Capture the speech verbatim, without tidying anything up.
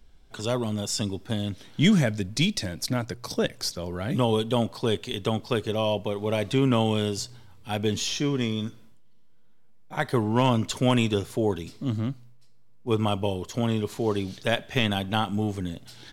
Because I run that single pin. You have the detents, not the clicks, though, right? No, it don't click. It don't click at all. But what I do know is I've been shooting. I could run twenty to forty mm-hmm. with my bow, twenty to forty. That pin, I'm not moving it.